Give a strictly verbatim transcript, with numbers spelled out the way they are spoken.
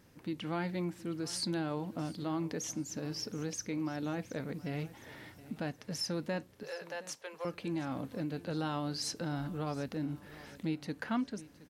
be driving through the snow uh, long distances, risking my life every day. But uh, so that uh, that's been working out, and it allows uh, Robert and me to come to